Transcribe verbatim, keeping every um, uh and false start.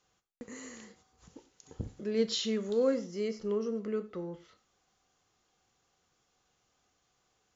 для чего здесь нужен bluetooth